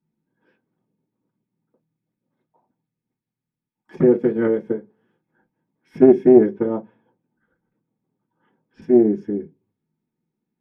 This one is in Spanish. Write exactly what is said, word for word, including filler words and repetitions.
Sí, el señor ese. Sí, sí, está. Sí, sí.